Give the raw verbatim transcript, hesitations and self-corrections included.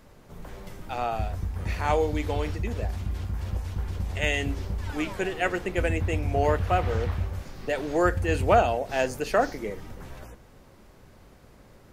Uh, how are we going to do that? And we couldn't ever think of anything more clever that worked as well as the Sharkagator.